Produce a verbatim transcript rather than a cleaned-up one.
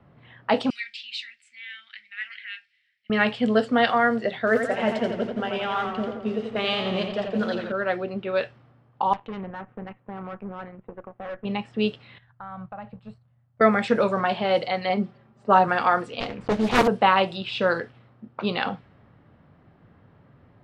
I can wear t-shirts now. I mean, I don't have, I mean, I can lift my arms. It hurts. I had to lift my arm to do the fan, and it definitely hurt. I wouldn't do it often, and that's the next thing I'm working on in physical therapy next week. Um, but I could just throw my shirt over my head and then slide my arms in. So if you have a baggy shirt, you know,